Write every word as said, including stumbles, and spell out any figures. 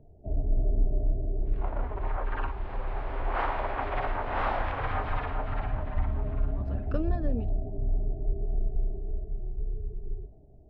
맞아요. 끝맺음이